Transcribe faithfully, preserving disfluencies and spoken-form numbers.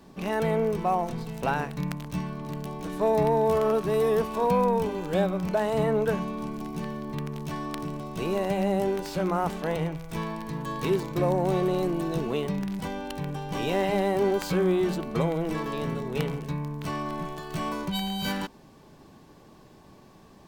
Cannonballs fly before they're forever banned. The answer, my friend, is blowing in the wind. The answer is blowing in the wind.